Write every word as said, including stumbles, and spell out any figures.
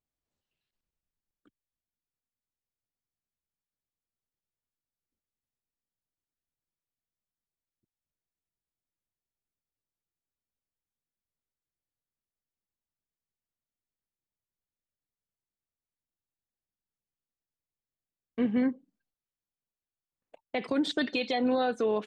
Mhm. Der Grundschritt geht ja nur so